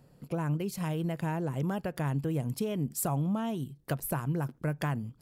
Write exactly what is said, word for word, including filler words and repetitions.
กลางได้ใช้นะคะหลายมาตรการตัวอย่างเช่นสองไม่กับสามหลักประกัน